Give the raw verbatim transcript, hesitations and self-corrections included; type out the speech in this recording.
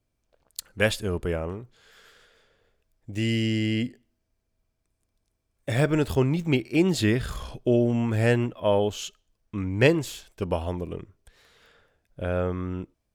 West-Europeanen, die hebben het gewoon niet meer in zich om hen als mens te behandelen. Um,